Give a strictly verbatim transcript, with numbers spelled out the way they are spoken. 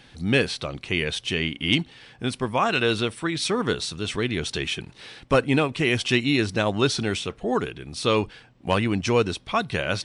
Mist on K S J E, and it's provided as a free service of this radio station. But, you know, K S J E is now listener-supported, and so while you enjoy this podcast,